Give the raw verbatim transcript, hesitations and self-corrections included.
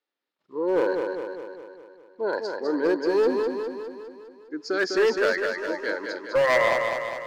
Alright. Nice. Four minutes in. Good size sand tiger. Okay.